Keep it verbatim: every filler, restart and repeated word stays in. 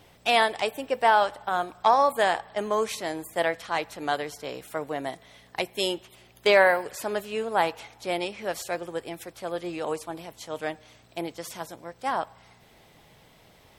And I think about um, all the emotions that are tied to Mother's Day for women. I think there are some of you, like Jenny, who have struggled with infertility. You always want to have children, and it just hasn't worked out.